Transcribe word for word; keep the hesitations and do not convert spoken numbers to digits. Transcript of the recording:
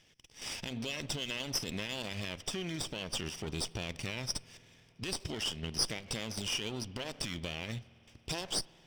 I'm glad to announce that now I have two new sponsors for this podcast. This portion of the Scott Townsend Show is brought to you by Pops